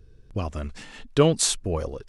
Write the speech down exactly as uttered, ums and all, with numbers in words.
Well then, don't spoil it.